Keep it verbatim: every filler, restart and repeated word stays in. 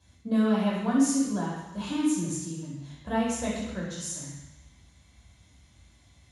No, I have one suit left, the handsomest even, but I expect a purchaser.